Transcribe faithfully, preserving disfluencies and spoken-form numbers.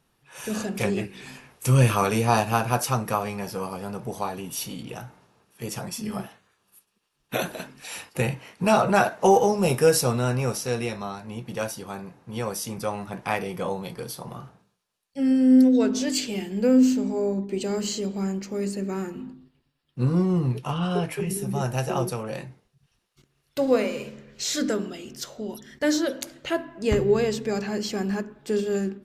就很厉害。感觉对，好厉害。他他唱高音的时候好像都不花力气一样，非常喜欢。嗯，对，那那欧欧美歌手呢？你有涉猎吗？你比较喜欢，你有心中很爱的一个欧美歌手吗？嗯，我之前的时候比较喜欢 Troye Sivan。嗯啊，Trace Sivan，他是澳洲人。对，是的，没错。但是他也，我也是比较他喜欢他，就是